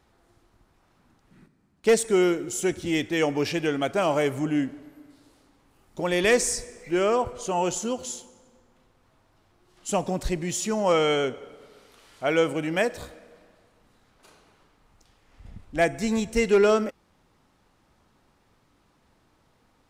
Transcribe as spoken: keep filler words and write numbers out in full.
Qu'est-ce que ceux qui étaient embauchés dès le matin auraient voulu? Qu'on les laisse dehors, sans ressources, sans contribution euh, à l'œuvre du Maître? La dignité de l'homme